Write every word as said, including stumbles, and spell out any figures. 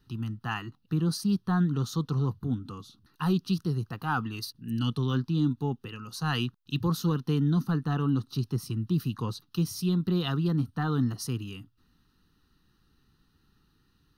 sentimental, pero sí están los otros dos puntos. Hay chistes destacables, no todo el tiempo, pero los hay, y por suerte no faltaron los chistes científicos que siempre habían estado en la serie.